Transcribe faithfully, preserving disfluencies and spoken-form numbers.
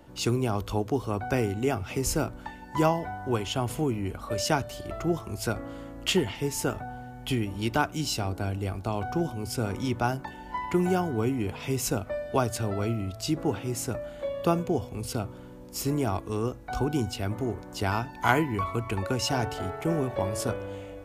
雄鸟头部和背亮黑色，腰尾上腹羽和下体朱红色，翅黑色，具一大一小的两道朱红色翼斑，中央尾羽黑色，外侧尾羽基部黑色，端部红色。此鸟额头顶前部、颊、耳羽和整个下体均为黄色，